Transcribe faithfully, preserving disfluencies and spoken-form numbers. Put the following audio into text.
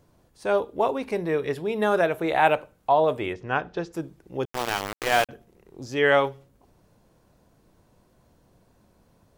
So what we can do is we know that if we add up all of these, not just the, with one hour, we add zero,